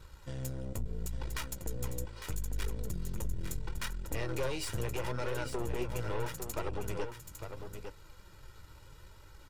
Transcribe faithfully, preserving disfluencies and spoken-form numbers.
Ayan guys, nilagyan ko na rin ng tubig, you know, para bumigat, para bumigat.